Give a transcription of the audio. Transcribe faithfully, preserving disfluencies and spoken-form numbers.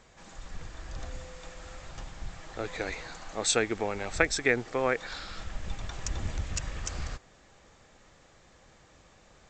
Okay, I'll say goodbye now. Thanks again, bye.